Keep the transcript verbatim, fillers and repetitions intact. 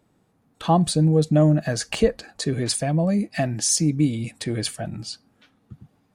Thompson was known as "Kit" to his family and "C B" to his friends.